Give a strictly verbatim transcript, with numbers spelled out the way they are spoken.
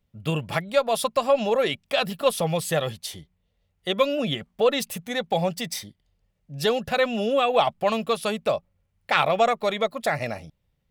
ଦୁର୍ଭାଗ୍ୟବଶତଃ ମୋର ଏକାଧିକ ସମସ୍ୟା ରହିଛି, ଏବଂ ମୁଁ ଏପରି ସ୍ଥିତିରେ ପହଞ୍ଚିଛି ଯେଉଁଠାରେ ମୁଁ ଆଉ ଆପଣଙ୍କ ସହିତ କାରବାର କରିବାକୁ ଚାହେଁ ନାହିଁ।